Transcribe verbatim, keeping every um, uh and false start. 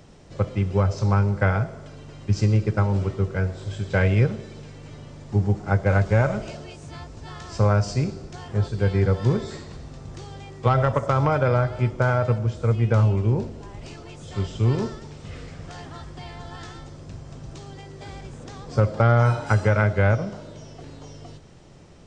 seperti buah semangka. Di sini kita membutuhkan susu cair, bubuk agar-agar, selasi yang sudah direbus. Langkah pertama adalah kita rebus terlebih dahulu susu serta agar-agar.